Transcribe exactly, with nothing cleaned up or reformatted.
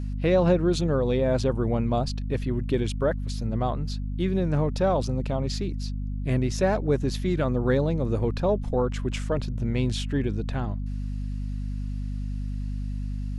Hale had risen early, as everyone must, if he would get his breakfast in the mountains, even in the hotels in the county seats, and he sat with his feet on the railing of the hotel porch which fronted the main street of the town.